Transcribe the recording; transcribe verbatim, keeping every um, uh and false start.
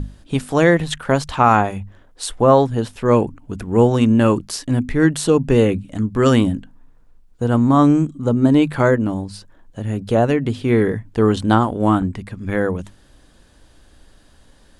He flared his crest high, swelled his throat with rolling notes, and appeared so big and brilliant that among the many cardinals that had gathered to hear, there was not one to compare with.